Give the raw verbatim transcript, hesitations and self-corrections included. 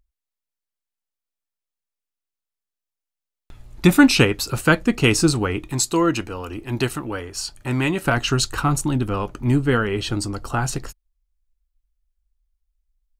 Different shapes affect the case's weight and storage ability in different ways, and manufacturers constantly develop new variations on the classic